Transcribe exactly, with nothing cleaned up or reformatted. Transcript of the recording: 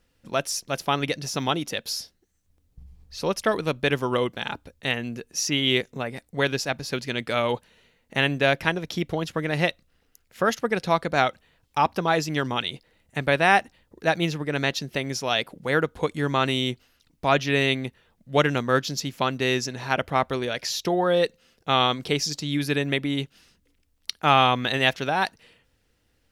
let's let's finally get into some money tips. So let's start with a bit of a roadmap and see like where this episode's going to go and uh, kind of the key points we're going to hit. First, we're going to talk about optimizing your money. And by that, that means we're going to mention things like where to put your money, budgeting, what an emergency fund is and how to properly like store it, um, cases to use it in maybe. Um, and after that,